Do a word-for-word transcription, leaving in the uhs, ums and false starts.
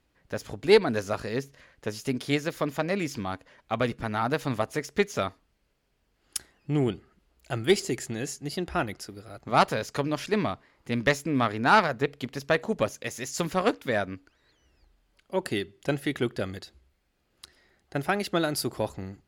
Das Problem an der Sache ist, dass ich den Käse von Fanellis mag, aber die Panade von Watzeks Pizza. Nun, am wichtigsten ist, nicht in Panik zu geraten. Warte, es kommt noch schlimmer. Den besten Marinara-Dip gibt es bei Coopers. Es ist zum Verrücktwerden. Okay, dann viel Glück damit. Dann fange ich mal an zu kochen.